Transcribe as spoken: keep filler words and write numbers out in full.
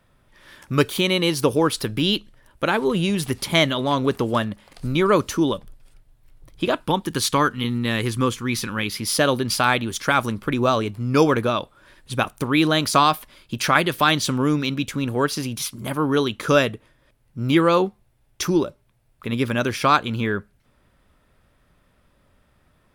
McKinnon is the horse to beat, but I will use the ten along with the one, Nero Tulip. He got bumped at the start in uh, his most recent race. He settled inside. He was traveling pretty well. He had nowhere to go. He was about three lengths off. He tried to find some room in between horses. He just never really could. Nero Tulip. Going to give another shot in here.